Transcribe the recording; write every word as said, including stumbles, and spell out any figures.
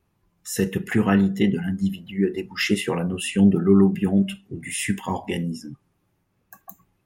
Cette pluralité de l'individu a débouché sur la notion de l'holobionte ou du supra-organisme.